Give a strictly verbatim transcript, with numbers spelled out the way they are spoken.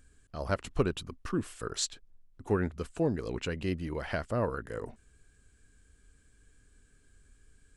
I'll have to put it to the proof first, according to the formula which I gave you a half hour ago.